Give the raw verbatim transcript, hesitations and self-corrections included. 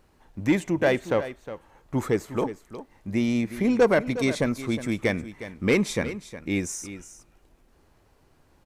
these two types of two-phase flow. The field of applications which we can mention is